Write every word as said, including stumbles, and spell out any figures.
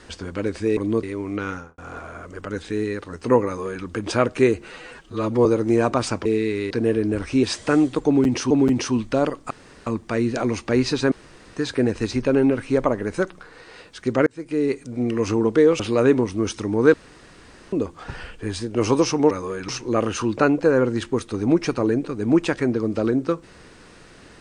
Esto me parece una, me parece retrógrado el pensar que la modernidad pasa por tener energía. Es tanto como insultar al país, a los países emergentes que necesitan energía para crecer. Es que parece que los europeos traslademos nuestro modelo al mundo. Nosotros somos la resultante de haber dispuesto de mucho talento, de mucha gente con talento,